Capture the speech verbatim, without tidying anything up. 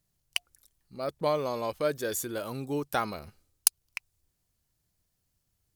Mekpɔ lɔlɔ̃ ƒe dzesi le ŋgó tame.